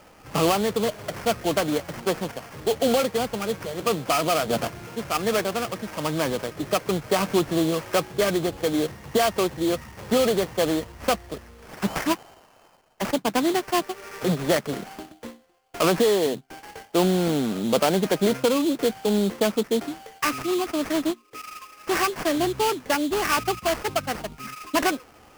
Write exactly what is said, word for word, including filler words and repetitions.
भगवान ने तुम्हें एक्स्ट्रा कोटा दिया एक्सप्रेशन का, वो उमड़ के ना तुम्हारे चेहरे पर बार बार आ जाता है। जो सामने बैठा था ना उसे समझ में आ जाता है कि कब तुम क्या सोच रही हो, कब क्या रिजेक्ट कर रही हो, क्या सोच रही हो, क्यों रिजेक्ट कर रही हो, सब कुछ। अच्छा ऐसे पता नहीं लगता था। एग्जैक्टली। अब वैसे तुम बताने की तकलीफ करोगी कि तुम क्या सोच रही थी? एक्चुअली मैं सोच रही थी कि हम सलन को दंगे हाथों कैसे पकड़ सकते हैं, मतलब